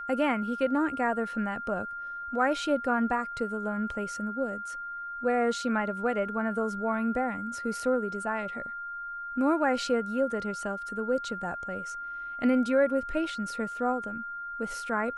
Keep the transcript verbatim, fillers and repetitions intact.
Again, he could not gather from that book why she had gone back to the lone place in the woods, whereas she might have wedded one of those warring barons who sorely desired her, nor why she had yielded herself to the witch of that place, and endured with patience her thraldom, with stripe